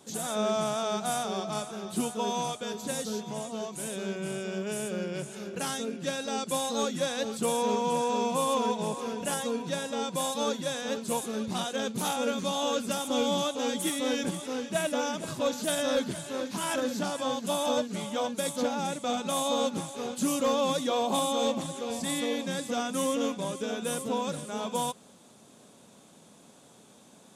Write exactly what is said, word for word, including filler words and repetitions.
تو قاب چشمامه رنگ لبای تو، رنگ لبای تو، پر پروازمو نگیر دلم خوشک. هر شب آقا میام به کربلا تو رویاهام، سینه زنون با دل پر نوا.